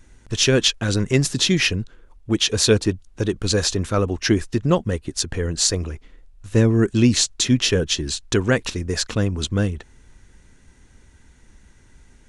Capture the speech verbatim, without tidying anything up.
The Church as an institution, which asserted that it possessed infallible truth, did not make its appearance singly. There were at least two churches directly this claim was made.